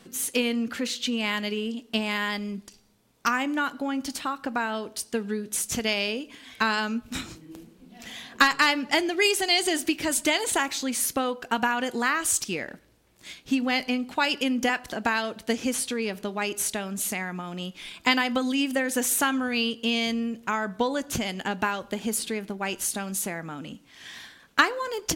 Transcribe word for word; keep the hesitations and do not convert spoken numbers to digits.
in Christianity, and I'm not going to talk about the roots today. Um, I, I'm, and the reason is, is because Dennis actually spoke about it last year. He went in quite in depth about the history of the White Stone Ceremony, and I believe there's a summary in our bulletin about the history of the White Stone Ceremony. I wanted